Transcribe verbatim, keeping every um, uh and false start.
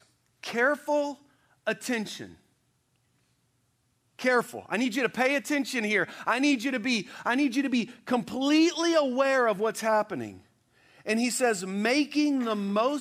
careful attention. Careful. I need you to pay attention here. I need you to be, I need you to be completely aware of what's happening. And he says, making the most